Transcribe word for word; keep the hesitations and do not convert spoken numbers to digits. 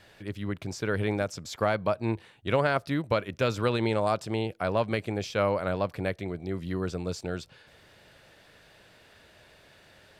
If you would consider hitting that subscribe button, you don't have to, but it does really mean a lot to me. I love making this show, and I love connecting with new viewers and listeners.